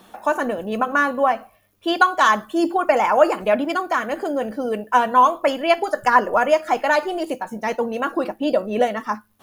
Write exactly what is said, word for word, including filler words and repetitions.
ข้อเสนอนี้มากๆด้วยพี่ต้องการพี่พูดไปแล้วว่าอย่างเดียวที่พี่ต้องการก็คือเงินคืนเอ่อน้องไปเรียกผู้จัดการหรือว่าเรียกใครก็ได้ที่มีสิทธิ์ตัดสินใจตรงนี้มาคุยกับพี่เดี๋ยวนี้เลยนะคะ